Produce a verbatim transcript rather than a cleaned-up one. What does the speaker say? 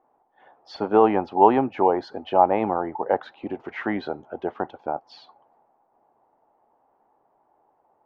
Civilians William Joyce and John Amory were executed for treason, a different offense.